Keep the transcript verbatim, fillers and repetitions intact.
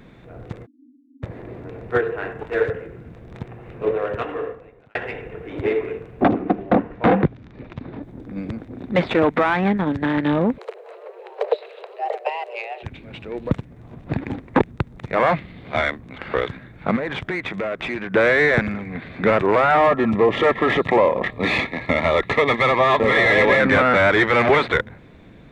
the first time in Syracuse. So there are a number of things I think to be able to mm-hmm. Mister O'Brien on nine oh. Mister O'Brien. Hello? I'm Fred. I made a speech about you today and got loud and vociferous applause. It couldn't have been about so me. You wouldn't get my... that, even in Worcester.